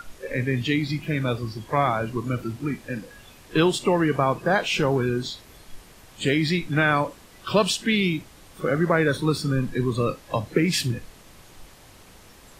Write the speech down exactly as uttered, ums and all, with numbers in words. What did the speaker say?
and then Jay-Z came as a surprise with Memphis Bleek. And the ill story about that show is Jay-Z. Now, Club Speed, for everybody that's listening, it was a, a basement.